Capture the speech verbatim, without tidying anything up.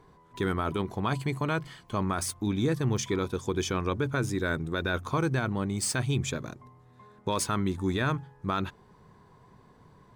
که به مردم کمک می‌کند تا مسئولیت مشکلات خودشان را بپذیرند و در کار درمانی سهیم شوند. باز هم می‌گویم من